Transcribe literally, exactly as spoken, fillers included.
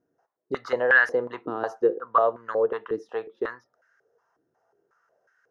The General Assembly passed the above noted restrictions.